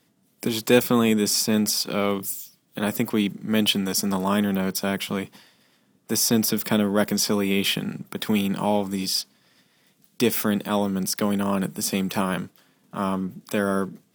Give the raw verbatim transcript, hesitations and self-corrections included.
There's definitely this sense of, and I think we mentioned this in the liner notes actually, this sense of kind of reconciliation between all of these different elements going on at the same time. Um, there are